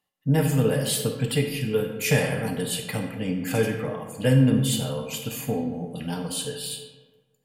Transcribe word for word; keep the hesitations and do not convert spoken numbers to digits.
Nevertheless, the particular chair and its accompanying photograph lend themselves to formal analysis.